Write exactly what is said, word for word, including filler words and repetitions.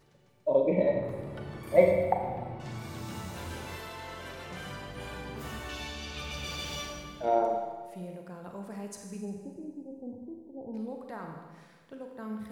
Oke. Eh. Uh. Via lokale overheidsgebieden zitten in lockdown. De lockdown